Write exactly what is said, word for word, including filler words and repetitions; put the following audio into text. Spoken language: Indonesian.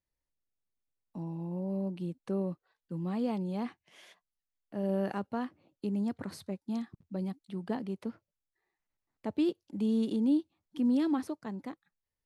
Oh, gitu. Lumayan ya. Eh, apa ininya prospeknya banyak juga gitu. Tapi di ini kimia masuk kan, Kak?